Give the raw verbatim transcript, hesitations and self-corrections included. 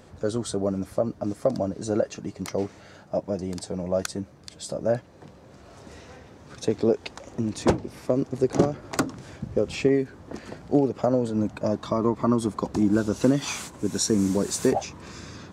There's also one in the front, and the front one is electrically controlled up by the internal lighting, just up there. If we take a look into the front of the car, I'll be able to show you all the panels, and the uh, car door panels have got the leather finish with the same white stitch.